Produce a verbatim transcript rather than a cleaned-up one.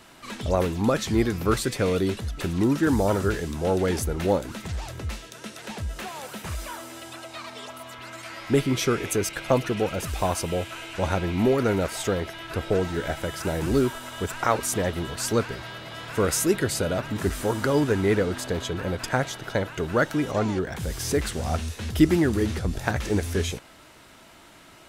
allowing much needed versatility to move your monitor in more ways than one, making sure it's as comfortable as possible while having more than enough strength to hold your F X nine loop without snagging or slipping. For a sleeker setup, you can forego the NATO extension and attach the clamp directly onto your F X six rod, keeping your rig compact and efficient.